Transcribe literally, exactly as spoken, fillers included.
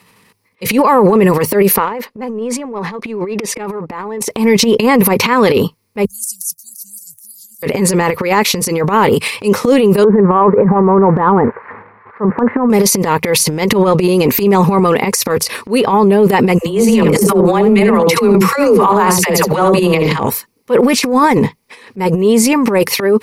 If you are a woman over thirty-five, magnesium will help you rediscover balance, energy, and vitality. Magnesium supports more than three hundred enzymatic reactions in your body, including those involved in hormonal balance. From functional medicine doctors to mental well-being and female hormone experts, we all know that magnesium is the one mineral to improve all aspects of well-being and health. But which one? Magnesium Breakthrough